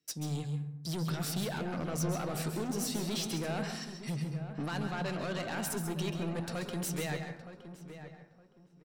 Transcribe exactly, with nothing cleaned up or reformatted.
wie Biografie an oder so, aber für uns ist viel wichtiger, wann war denn eure erste Begegnung mit Tolkiens Werk?